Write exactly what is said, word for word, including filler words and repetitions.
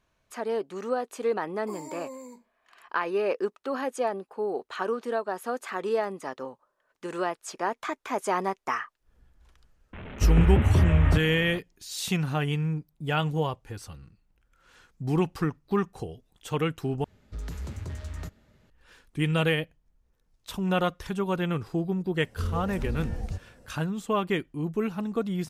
차례 누르하치를 만났는데 아예 읍도 하지 않고 바로 들어가서 자리에 앉아도 누르하치가 탓하지 않았다. 중국 황제의 신하인 양호 앞에선 무릎을 꿇고 절을 두 번 뒷날에 청나라 태조가 되는 후금국의 칸에게는 간소하게 읍을 하는 것 이상